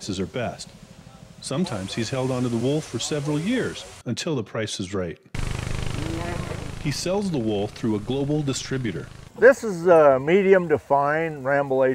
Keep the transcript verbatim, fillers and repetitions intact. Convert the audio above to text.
are best. Sometimes he's held onto the wool for several years until the price is right. He sells the wool through a global distributor. This is a medium to fine Ramble